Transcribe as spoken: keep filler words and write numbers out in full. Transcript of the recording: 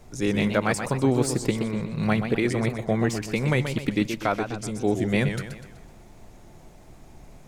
Ainda mais quando você tem uma empresa, um e-commerce que tem uma equipe dedicada de desenvolvimento,